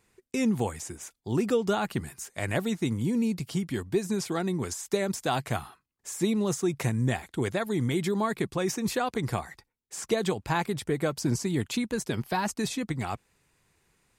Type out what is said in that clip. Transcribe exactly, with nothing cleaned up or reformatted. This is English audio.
Invoices, legal documents, and everything you need to keep your business running with Stamps dot com. Seamlessly connect with every major marketplace and shopping cart. Schedule package pickups and see your cheapest and fastest shipping options.